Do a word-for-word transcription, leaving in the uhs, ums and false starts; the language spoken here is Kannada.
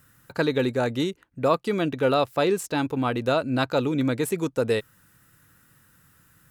ದಾಖಲೆಗಳಿಗಾಗಿ ಡಾಕ್ಯುಮೆಂಟ್ಗಳ ಫೈಲ್ ಸ್ಟ್ಯಾಂಪ್ ಮಾಡಿದ ನಕಲು ನಿಮಗೆ ಸಿಗುತ್ತದೆ.